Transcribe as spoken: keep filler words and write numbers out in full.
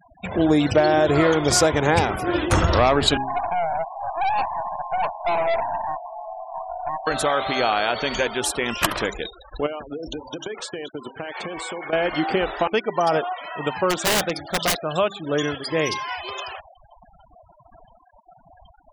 equally bad here in the second half. Robertson. R P I. I think that just stamps your ticket. Well, the, the, the big stamp is the Pac ten so bad you can't think about it in the first half. They can come back to hunt you later in the game.